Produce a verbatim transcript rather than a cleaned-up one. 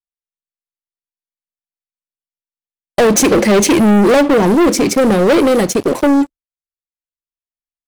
Ừ, chị cũng thấy chị lâu lắm rồi chị chưa nấu ấy, nên là chị cũng không